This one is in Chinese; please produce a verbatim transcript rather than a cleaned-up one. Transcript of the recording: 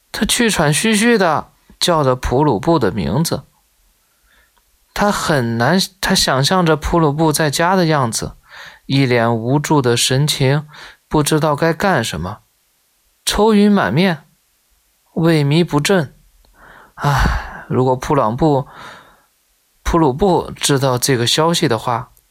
他气喘吁吁的叫着普鲁布的名字。他很难，他想象着普鲁布在家的样子，一脸无助的神情，不知道该干什么，愁云满面，萎靡不振。唉，如果普朗布普鲁布知道这个消息的话，